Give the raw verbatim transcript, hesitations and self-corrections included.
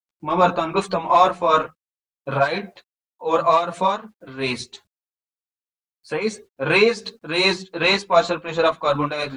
Ma bartan guftam R for right or R for raised. Says raised, raised, raised partial pressure of carbon dioxide